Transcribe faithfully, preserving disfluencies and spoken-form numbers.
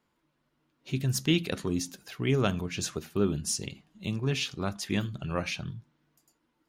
He can speak at least three languages with fluency: English, Latvian and Russian.